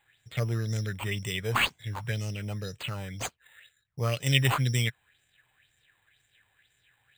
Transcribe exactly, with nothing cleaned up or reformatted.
You probably remember Jay Davis, who's been on a number of times. Well, in addition to being